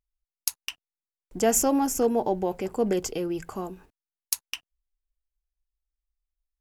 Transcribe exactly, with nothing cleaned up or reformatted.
Jasomo somo oboke kobet e wi kom.